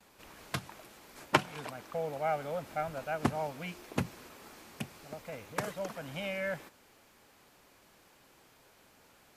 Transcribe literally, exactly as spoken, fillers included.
Used my pole a while ago and found that that was all weak. But okay, here's open here.